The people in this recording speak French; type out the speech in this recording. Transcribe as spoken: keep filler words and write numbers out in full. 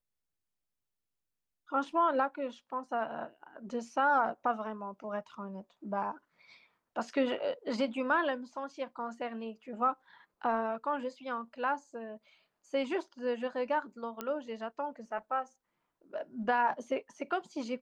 Franchement, là que je pense à, de ça, pas vraiment, pour être honnête. Bah, parce que je- j'ai du mal à me sentir concernée, tu vois. Euh, quand je suis en classe, euh, c'est juste, euh, je regarde l'horloge et j'attends que ça passe. Bah, bah, c'est, c'est comme si j'ai